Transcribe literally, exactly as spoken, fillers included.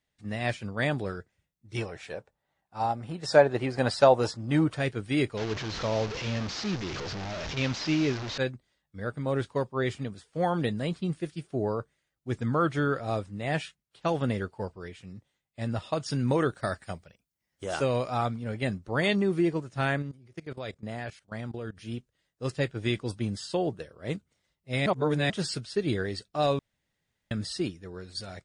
Nash and Rambler dealership, um, he decided that he was going to sell this new type of vehicle, which was called A M C vehicles. And A M C, as we said, American Motors Corporation. It was formed in nineteen fifty-four with the merger of Nash Kelvinator Corporation and the Hudson Motor Car Company. Yeah. So, um, you know, again, brand new vehicle at the time. You can think of like Nash, Rambler, Jeep, those type of vehicles being sold there, right? And were not just subsidiaries of A M C. There was uh,